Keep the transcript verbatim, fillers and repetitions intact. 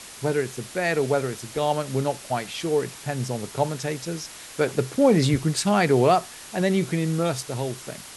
Whether it's a bed or whether it's a garment, we're not quite sure. It depends on the commentators. But the point is you can tie it all up and then you can immerse the whole thing.